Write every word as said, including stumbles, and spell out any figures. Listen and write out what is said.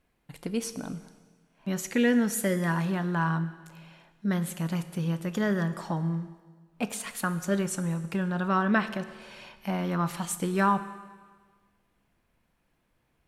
aktivismen? Jag skulle nog säga hela mänskliga rättigheter-grejen kom exakt samtidigt som jag grundade varumärket. Jag var fast i Japan